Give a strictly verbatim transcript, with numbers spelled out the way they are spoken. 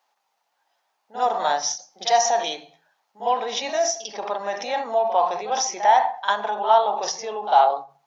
Normes, ja s'ha dit, molt rígides i que permetien molt poca diversitat, han regulat la qüestió local.